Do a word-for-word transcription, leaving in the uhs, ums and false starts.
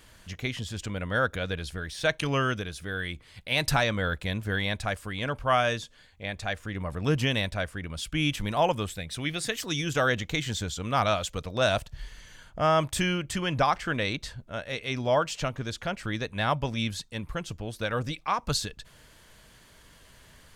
education system in America that is very secular, that is very anti-American, very anti-free enterprise, anti-freedom of religion, anti-freedom of speech. I mean, all of those things. So we've essentially used our education system, not us, but the left, um, to to indoctrinate uh, a, a large chunk of this country that now believes in principles that are the opposite